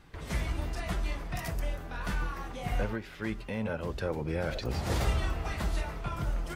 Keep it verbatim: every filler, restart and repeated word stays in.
Every freak in that hotel will be after us.